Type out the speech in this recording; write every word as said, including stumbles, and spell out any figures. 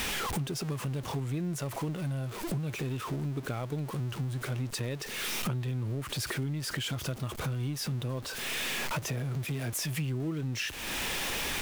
und ist aber von der Provinz aufgrund einer unerklärlich hohen Begabung und Musikalität an den Hof des Königs geschafft hat, nach Paris, und dort hat er irgendwie als Violenspieler